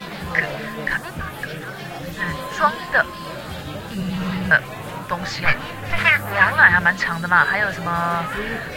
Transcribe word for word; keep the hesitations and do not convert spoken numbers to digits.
看装的呃东西，这个梁啊还蛮长的嘛，还有什么